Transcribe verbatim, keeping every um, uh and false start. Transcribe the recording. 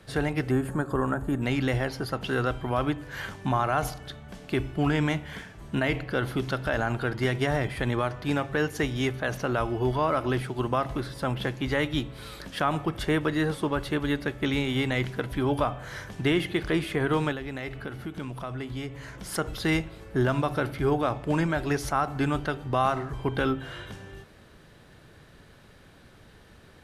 चलें कि देश में कोरोना की नई लहर से सबसे ज़्यादा प्रभावित महाराष्ट्र के पुणे में नाइट कर्फ्यू तक का ऐलान कर दिया गया है। शनिवार तीन अप्रैल से ये फैसला लागू होगा और अगले शुक्रवार को इसकी समीक्षा की जाएगी। शाम को छः बजे से सुबह छः बजे तक के लिए ये नाइट कर्फ्यू होगा। देश के कई शहरों में लगे नाइट कर्फ्यू के मुकाबले ये सबसे लंबा कर्फ्यू होगा। पुणे में अगले सात दिनों तक बार, होटल,